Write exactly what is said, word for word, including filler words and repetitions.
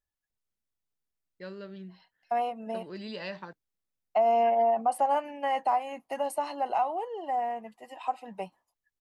يلا بينا. تمام طب ماشي. قولي لي اي حرف. آه مثلا تعالي نبتدي سهلة الأول. آه نبتدي بحرف الب.